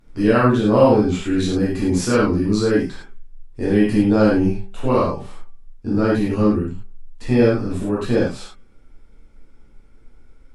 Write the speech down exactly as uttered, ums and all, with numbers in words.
The average in all industries in eighteen seventy was eight. In eighteen ninety, twelve. In nineteen hundred, ten and four tenths.